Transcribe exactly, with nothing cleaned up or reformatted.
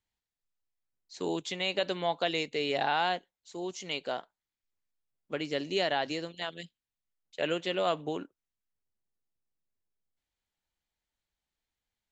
सोचने का तो मौका लेते यार, सोचने का। बड़ी जल्दी हरा दिया तुमने हमें। चलो चलो अब बोल।